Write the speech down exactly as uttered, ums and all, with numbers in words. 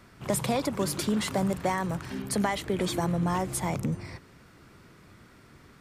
Das Kältebus-Team spendet Wärme, zum Beispiel durch warme Mahlzeiten.